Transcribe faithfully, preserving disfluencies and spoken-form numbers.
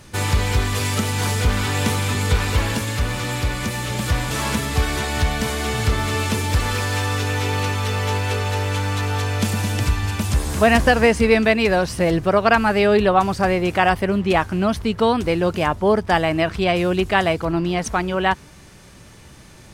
Buenas tardes y bienvenidos. El programa de hoy lo vamos a dedicar a hacer un diagnóstico de lo que aporta la energía eólica a la economía española